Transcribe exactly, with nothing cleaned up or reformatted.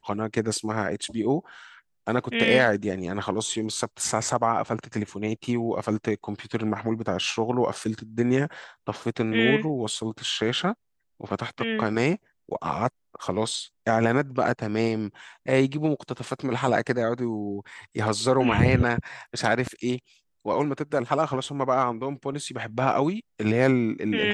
قناه كده اسمها اتش بي او. انا كنت امم. قاعد يعني، انا خلاص يوم السبت الساعه سبعة قفلت تليفوناتي وقفلت الكمبيوتر المحمول بتاع الشغل وقفلت الدنيا، طفيت النور امم. ووصلت الشاشه وفتحت امم. القناه وقعدت خلاص. اعلانات بقى تمام، آه، يجيبوا مقتطفات من الحلقه كده يقعدوا يهزروا معانا، مش عارف ايه. واول ما تبدا الحلقه خلاص هم بقى عندهم بوليسي بحبها قوي، اللي هي ال- ال-